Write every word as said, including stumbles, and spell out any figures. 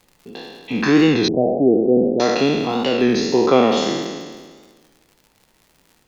including the statue of working on the Vince O'Connor Street.